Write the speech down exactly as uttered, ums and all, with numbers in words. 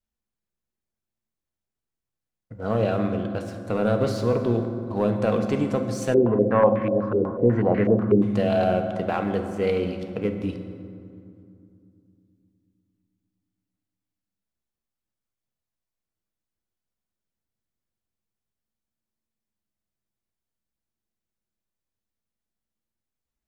اه يا عم للأسف. طب أنا بس برضو، هو أنت قلت لي طب السنة اللي بتقعد فيه مثلا بتنزل أجازات إمتى؟ بتبقى عاملة إزاي الحاجات دي؟